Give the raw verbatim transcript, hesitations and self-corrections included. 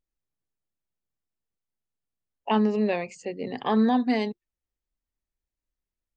Anladım demek istediğini. Anlam yani